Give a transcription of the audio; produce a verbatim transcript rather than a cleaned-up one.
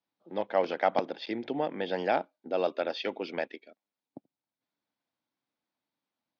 No causa cap altre símptoma més enllà de l'alteració cosmètica.